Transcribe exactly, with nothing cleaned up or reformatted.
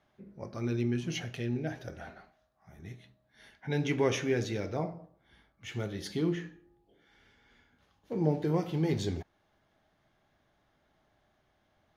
وضعنا لي ميزور شحال كاين من حتى لهنا هايليك. حنا نجيبوها شويه زياده باش ما نريسكيوش ونمونطيوها كيما يلزمنا.